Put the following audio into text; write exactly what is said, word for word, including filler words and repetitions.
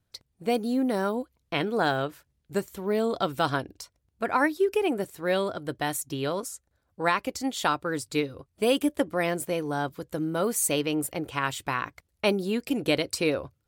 then you know and love the thrill of the hunt. But are you getting the thrill of the best deals? Rakuten shoppers do. They get the brands they love with the most savings and cash back. And you can get it too.